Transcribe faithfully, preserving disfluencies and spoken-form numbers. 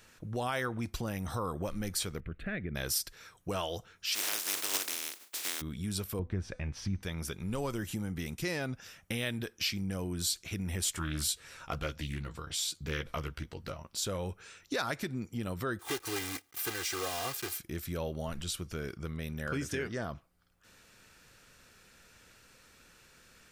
Why are we playing her? What makes her the protagonist? Well, she has the ability to use a focus and see things that no other human being can. And she knows hidden histories about the universe that other people don't. So, yeah, I can, you know, very quickly finish her off if, if y'all want, just with the, the main narrative. Please do. Here. Yeah.